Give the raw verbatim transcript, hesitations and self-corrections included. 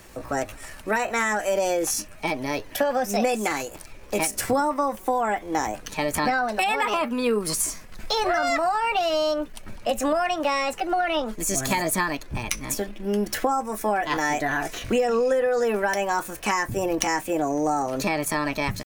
real quick. Right now it is at night. twelve oh six. Midnight. It's twelve oh four at night. Catatonic. No, in the and morning. I have Muse. In the morning. It's morning, guys. Good morning. This is morning. Catatonic at night. So twelve oh four at after night. Dark. We are literally running off of caffeine and caffeine alone. Catatonic after.